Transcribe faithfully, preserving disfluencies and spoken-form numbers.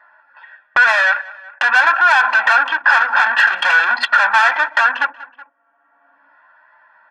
Where developer of the Donkey Kong Country games provided Donkey